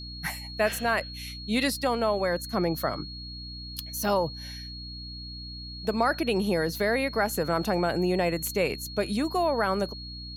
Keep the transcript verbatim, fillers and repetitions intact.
That's not, you just don't know where it's coming from. So the marketing here is very aggressive, and I'm talking about in the United States, but you go around the